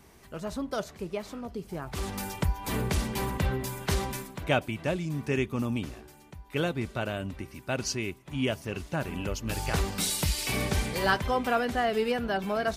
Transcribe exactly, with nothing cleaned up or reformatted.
Los asuntos que ya son noticia. Capital Intereconomía. Clave para anticiparse y acertar en los mercados. La compra-venta de viviendas modera